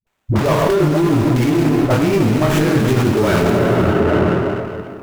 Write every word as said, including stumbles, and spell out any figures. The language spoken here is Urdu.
ڈاکٹر نور الدین قدیم مشرق جلد